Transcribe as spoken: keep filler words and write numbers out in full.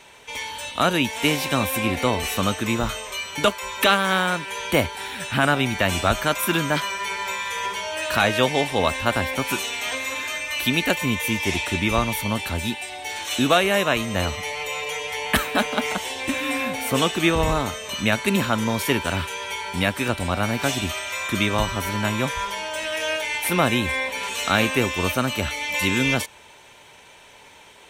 ある一定時間を過ぎると、その首はドッカーンって花火みたいに爆発するんだ。解除方法はただ一つ。君たちについてる首輪のその鍵、奪い合えばいいんだよ。その首輪は脈に反応してるから、脈が止まらない限り首輪は外れないよ。つまり相手を殺さなきゃ自分が